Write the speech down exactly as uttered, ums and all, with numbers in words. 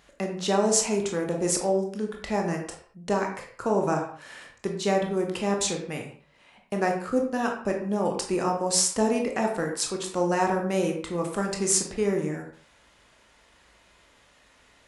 and jealous hatred of his old lieutenant, Dak Kova, the Jed who had captured me, and I could not but note the almost studied efforts which the latter made to affront his superior.